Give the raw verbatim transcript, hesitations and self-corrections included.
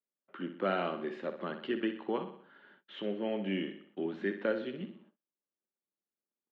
La plupart des sapins québécois sont vendus aux États-Unis.